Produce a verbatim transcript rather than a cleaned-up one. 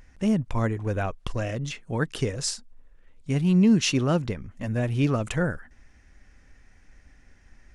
They had parted without pledge or kiss, yet he knew she loved him and that he loved her.